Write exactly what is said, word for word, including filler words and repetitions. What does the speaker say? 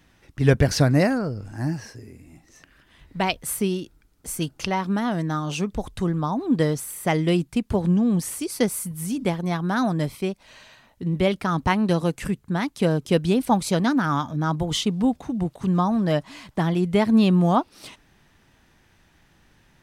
Puis le personnel, hein, c'est... Bien, c'est... C'est clairement un enjeu pour tout le monde. Ça l'a été pour nous aussi. Ceci dit, dernièrement, on a fait une belle campagne de recrutement qui a, qui a bien fonctionné. On a, on a embauché beaucoup, beaucoup de monde dans les derniers mois.